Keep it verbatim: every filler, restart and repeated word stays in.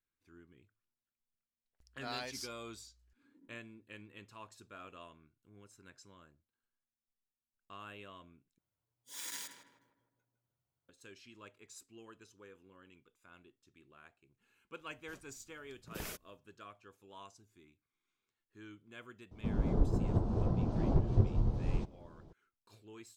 through me. And nice. Then she goes and, and, and talks about, um, what's the next line? I, um, so she like explored this way of learning, but found it to be lacking. But like, there's this stereotype of the doctor of philosophy who never did marry or see a movie, great movie. They are cloistered